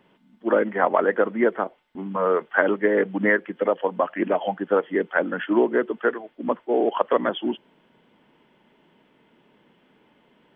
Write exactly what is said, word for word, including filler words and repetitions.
पूरा इनके हवाले कर दिया था, फैल गए बुनेर की तरफ और बाकी इलाकों की तरफ ये फैलना शुरू हो गए, तो फिर हुकूमत को खतरा महसूस